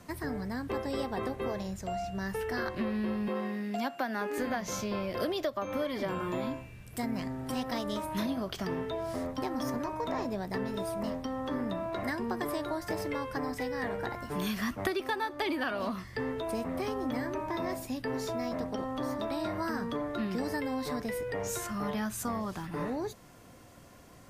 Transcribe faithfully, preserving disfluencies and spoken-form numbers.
皆さんはナンパといえばどこを連想しますか？うーん、やっぱ夏だし海とかプールじゃない？残念、正解です。何が起きたの？でもその答えではダメですね。うん、ナンパが成功してしまう可能性があるからです。願ったり叶ったりだろう。絶対にナンパが成功しないところ、それは餃子の王将です。そりゃそうだな。